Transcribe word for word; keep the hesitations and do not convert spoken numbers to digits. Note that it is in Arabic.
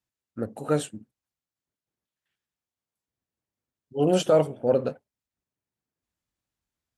مكوك اسود. ما اظنش تعرف الحوار ده.